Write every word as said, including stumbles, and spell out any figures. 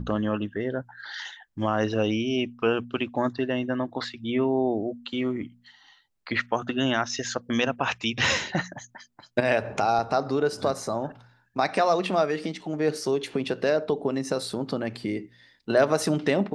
Tony Oliveira, mas aí, por, por enquanto, ele ainda não conseguiu o que o, que o Sport ganhasse essa primeira partida. É, tá, tá dura a situação. Mas aquela última vez que a gente conversou, tipo, a gente até tocou nesse assunto, né? Que leva-se um tempo